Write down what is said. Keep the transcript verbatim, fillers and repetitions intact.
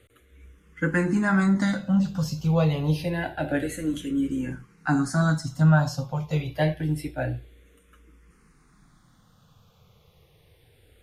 Repentinamente, un dispositivo alienígena aparece en ingeniería, adosado al sistema de soporte vital principal.